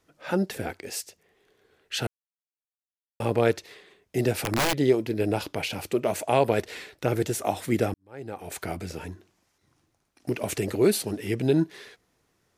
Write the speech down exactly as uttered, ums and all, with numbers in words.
Handwerk ist. Arbeit in der Familie und in der Nachbarschaft und auf Arbeit, da wird es auch wieder meine Aufgabe sein. Und auf den größeren Ebenen